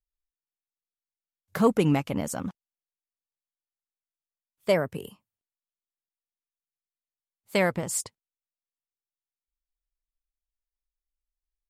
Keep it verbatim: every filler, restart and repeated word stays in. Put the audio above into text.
Coping mechanism. Therapy. Therapist.